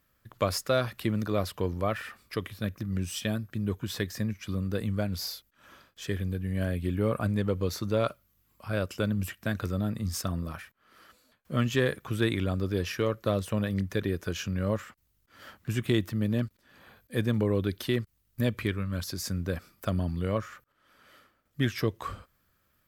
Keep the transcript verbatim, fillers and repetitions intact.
İlk basta Kevin Glasgow var. Çok yetenekli bir müzisyen. bin dokuz yüz seksen üç yılında Inverness şehrinde dünyaya geliyor. Anne babası da hayatlarını müzikten kazanan insanlar. Önce Kuzey İrlanda'da yaşıyor. Daha sonra İngiltere'ye taşınıyor. Müzik eğitimini Edinburgh'daki Napier Üniversitesi'nde tamamlıyor. Birçok